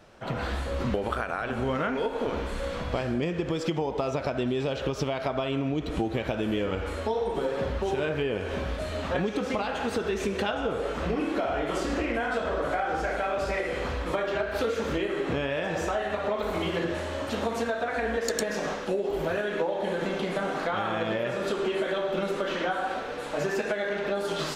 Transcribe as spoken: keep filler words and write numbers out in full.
Boa pra caralho. Boa, né? Louco. Mas mesmo depois que voltar às academias, eu acho que você vai acabar indo muito pouco em academia, velho. Pouco, velho. Você vai ver, velho. É, é muito assim, prático você ter isso em casa? Muito, cara. E você treinar na sua própria casa, você acaba, você vai direto pro seu chuveiro. É. Você sai da própria comida. Tipo, quando você ainda tá na academia, você pensa, pô, vai dar igual, que ainda tem que entrar no carro, é. Ainda tem que fazer não sei o que, pegar o trânsito pra chegar. Às vezes você pega aquele trânsito de